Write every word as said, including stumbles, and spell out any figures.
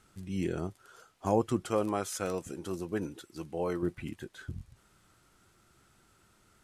"Dear, how to turn myself into the wind," the boy repeated.